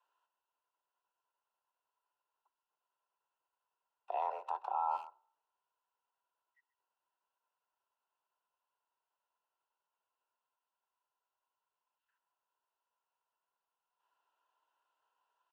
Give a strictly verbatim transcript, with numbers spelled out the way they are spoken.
فهمتك.